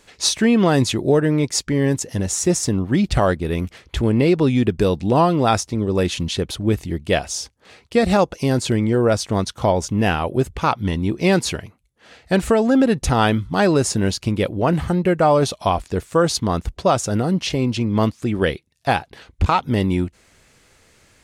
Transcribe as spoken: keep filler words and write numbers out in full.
streamlines your ordering experience, and assists in retargeting to enable you to build long-lasting relationships with your guests. Get help answering your restaurant's calls now with Popmenu Answering. And for a limited time, my listeners can get one hundred dollars off their first month plus an unchanging monthly rate at Popmenu.